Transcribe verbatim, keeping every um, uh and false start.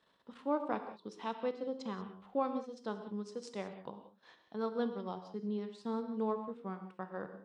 Before Freckles was halfway to the town, poor Missus Duncan was hysterical, and the Limberlost had neither sung nor performed for her.